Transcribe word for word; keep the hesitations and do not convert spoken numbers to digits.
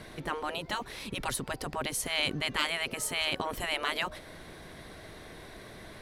y tan bonito, y por supuesto por ese detalle de que ese once de mayo